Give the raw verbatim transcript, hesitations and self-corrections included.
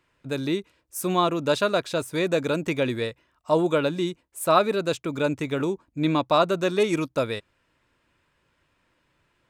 ದಲ್ಲಿ ಸುಮಾರು ದಶಲಕ್ಷ ಸ್ವೇದ ಗ್ರಂಥಿಗಳಿವೆ, ಅವುಗಳಲ್ಲಿ ಸಾವಿರದಷ್ಟು ಗ್ರಂಥಿಗಳು ನಿಮ್ಮ ಪಾದದಲ್ಲೇ ಇರುತ್ತವೆ.